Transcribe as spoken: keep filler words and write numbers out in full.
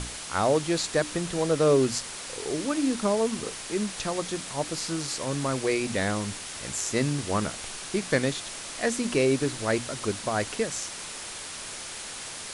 I'll just step into one of those, what do you call them, intelligent offices on my way down and send one up," he finished as he gave his wife a goodbye kiss.